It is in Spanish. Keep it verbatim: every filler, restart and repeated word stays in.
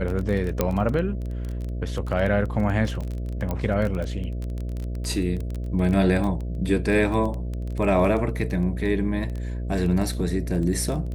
superhéroes de, de todo Marvel, pues toca ver a ver cómo es eso. Tengo que ir a verla, sí. Sí, bueno Alejo, yo te dejo por ahora porque tengo que irme a hacer unas cositas, ¿listo?